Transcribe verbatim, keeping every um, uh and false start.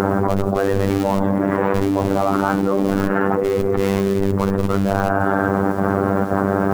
cuando puede venimos, venimos trabajando, eh, por ejemplo, la